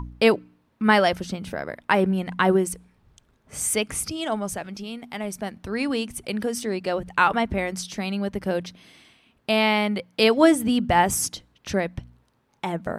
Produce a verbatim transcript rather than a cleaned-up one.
it, my life was changed forever. I mean, I was sixteen, almost seventeen, and I spent three weeks in Costa Rica without my parents, training with the coach, and it was the best trip ever.